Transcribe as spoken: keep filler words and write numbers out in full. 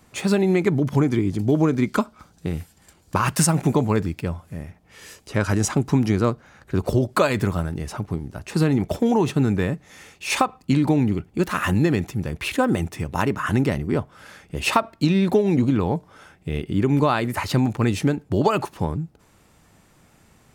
최선희님에게 뭐 보내드려야지. 뭐 보내드릴까? 예. 마트 상품권 보내드릴게요. 예. 제가 가진 상품 중에서 그래도 고가에 들어가는 예, 상품입니다. 최선희님 콩으로 오셨는데 샵 일공육일 이거 다 안내 멘트입니다. 필요한 멘트예요. 말이 많은 게 아니고요. 예, 샵 일공육일로 예, 이름과 아이디 다시 한번 보내주시면 모바일 쿠폰